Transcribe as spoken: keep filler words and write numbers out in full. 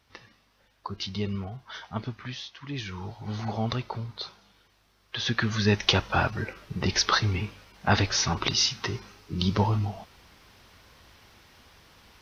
quotidiennement, un peu plus tous les jours, vous vous rendrez compte de ce que vous êtes capable d'exprimer avec simplicité, librement.